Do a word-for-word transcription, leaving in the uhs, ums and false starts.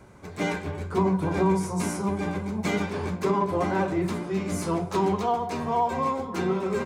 Quand on danse ensemble, quand on a des frissons, qu'on en tremble.